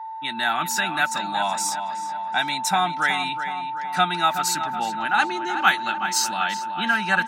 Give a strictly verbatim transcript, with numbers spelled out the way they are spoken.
it now. I'm saying that's a loss. I mean, Tom Brady coming off a Super Bowl win. I mean, they might let me slide. You know, you got to